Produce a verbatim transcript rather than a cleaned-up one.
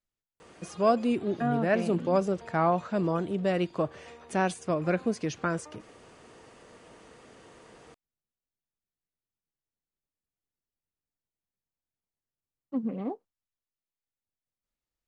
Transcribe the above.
svodi u univerzum poznat kao Hamon Iberico, carstvo vrhunske španske Mhm.